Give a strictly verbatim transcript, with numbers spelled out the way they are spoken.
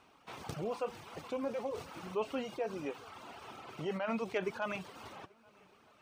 वो सब एक्चुअल में देखो दोस्तों, ये क्या चीज़ है, ये मैंने तो क्या दिखा नहीं,